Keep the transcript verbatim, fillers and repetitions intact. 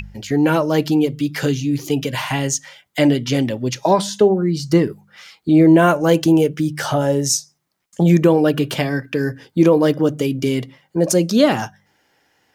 And you're not liking it because you think it has an agenda, which all stories do. You're not liking it because you don't like a character, you don't like what they did. And it's like, yeah,